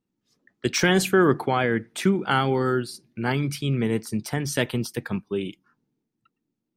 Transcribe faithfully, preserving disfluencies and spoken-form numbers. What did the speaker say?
The transfer required two hours, nineteen minutes and ten seconds to complete.